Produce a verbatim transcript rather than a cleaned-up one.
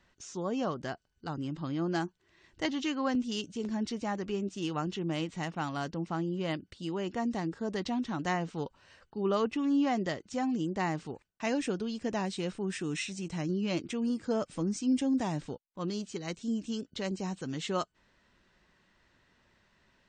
所有的老年朋友呢？带着这个问题，健康之家的编辑王志梅采访了东方医院脾胃肝胆科的张敞大夫、鼓楼中医院的江林大夫，还有首都医科大学附属世纪坛医院中医科冯兴忠大夫。我们一起来听一听专家怎么说。